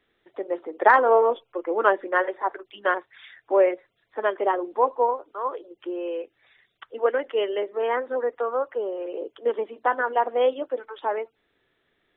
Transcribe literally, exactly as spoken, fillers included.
estén descentrados, porque bueno, al final esas rutinas pues se han alterado un poco, ¿no? Y que y bueno, y que les vean sobre todo que necesitan hablar de ello, pero no saben